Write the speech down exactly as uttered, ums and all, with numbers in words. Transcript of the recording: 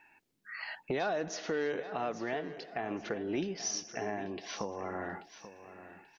Yeah, it's for uh, rent and for lease and for